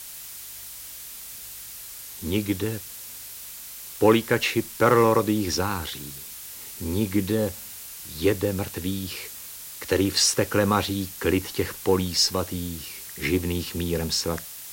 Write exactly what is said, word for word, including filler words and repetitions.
Nikde polikači perlorodých září, nikde jede mrtvých, který vztekle maří klid těch polí svatých, živných mírem svat.